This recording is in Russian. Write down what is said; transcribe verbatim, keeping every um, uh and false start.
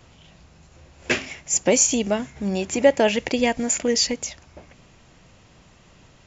спасибо, мне тебя тоже приятно слышать.